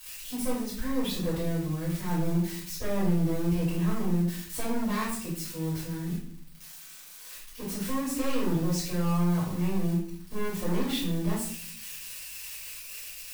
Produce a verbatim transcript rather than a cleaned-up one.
He said his prayers to the dear Lord for having spared him being taken home, seven baskets full tonight. It's a fool's game to risk your all out rain, even for nation and destiny.